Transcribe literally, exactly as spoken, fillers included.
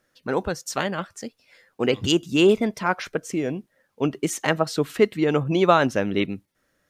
Mein Opa ist zweiundachtzig und er geht jeden Tag spazieren und ist einfach so fit, wie er noch nie war in seinem Leben.